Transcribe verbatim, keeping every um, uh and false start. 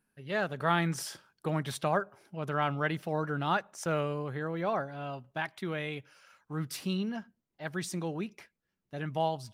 Yeah, the grind's going to start, whether I'm ready for it or not. So here we are, uh, back to a routine every single week that involves